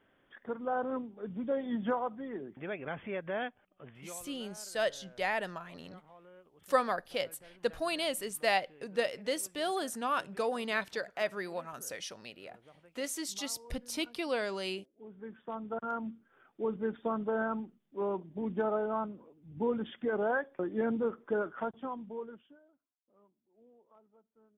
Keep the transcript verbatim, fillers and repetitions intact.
Fikrlarim juda ijodiy. Demak, Rossiyada seeing such data mining from our kids. The point is, is that the this bill is not going after everyone on social media. This is just particularly. O'zbekistonda ham, O'zbekistonda ham bu jarayon bo'lish kerak. Endi qachon bo'lishi u albatta